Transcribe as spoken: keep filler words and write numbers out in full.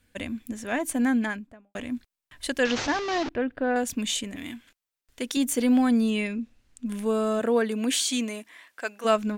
море. Называется она Нанта-море. Все то же самое, только с мужчинами. Такие церемонии в роли мужчины, как главного